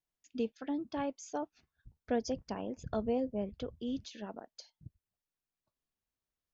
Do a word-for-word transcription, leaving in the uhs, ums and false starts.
different types of projectiles available to each robot.